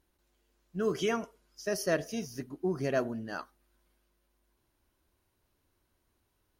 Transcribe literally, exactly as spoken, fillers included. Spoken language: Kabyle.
Nugi tasertit deg ugraw-nneɣ.